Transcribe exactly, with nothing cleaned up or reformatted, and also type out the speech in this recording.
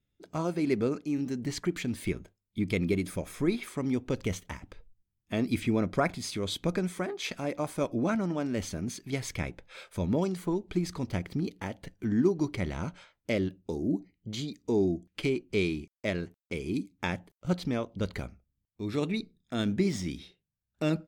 are available in the description field. You can get it for free from your podcast app. And if you want to practice your spoken French, I offer one-on-one lessons via Skype. For more info, please contact me at logokala, L O G O K A L A, at hotmail dot com. Aujourd'hui, un baiser, un